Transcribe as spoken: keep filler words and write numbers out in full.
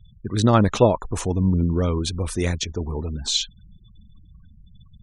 It was nine o'clock before the moon rose above the edge of the wilderness.